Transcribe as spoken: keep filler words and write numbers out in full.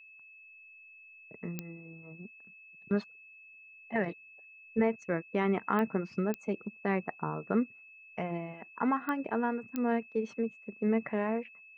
Eee, nas Evet, network yani ağ konusunda teknikler de aldım. Eee, ama hangi alanda tam olarak gelişmek istediğime karar